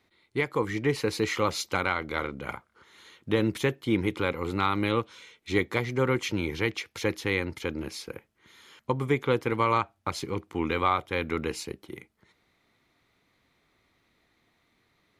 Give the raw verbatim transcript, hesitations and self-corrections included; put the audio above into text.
Jako vždy se sešla stará garda. Den předtím Hitler oznámil, že každoroční řeč přece jen přednese. Obvykle trvala asi od půl deváté do deseti.